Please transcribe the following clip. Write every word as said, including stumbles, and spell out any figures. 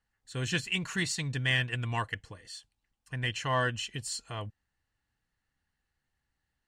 So it's just increasing demand in the marketplace. And they charge, it's uh,